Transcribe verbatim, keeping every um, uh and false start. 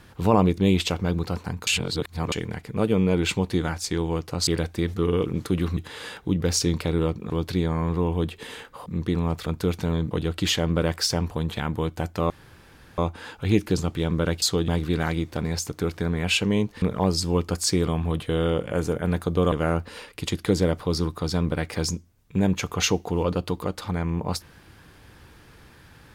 valamit mégiscsak megmutatnánk az örökségnek. Nagyon erős motiváció volt az életéből, tudjuk, úgy beszélünk erről a Trianonról, hogy pillanatra történelmi, hogy a kis emberek szempontjából, tehát a A, a hétköznapi emberek szó, hogy megvilágítani ezt a történelmi eseményt. Az volt a célom, hogy ez, ennek a darabjával kicsit közelebb hozzuk az emberekhez nem csak a sokkoló adatokat, hanem azt